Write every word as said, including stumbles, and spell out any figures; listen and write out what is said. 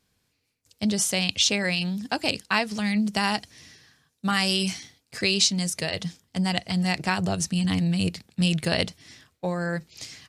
and just saying, sharing, okay, I've learned that my creation is good and that, and that God loves me and I'm made, made good. Or